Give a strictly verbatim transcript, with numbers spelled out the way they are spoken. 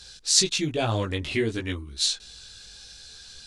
Sit you down and hear the news.